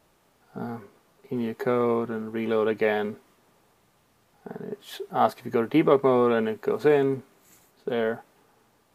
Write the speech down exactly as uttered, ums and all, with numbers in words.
um, in your code and reload again. And it asks if you go to debug mode, and it goes in. It's there.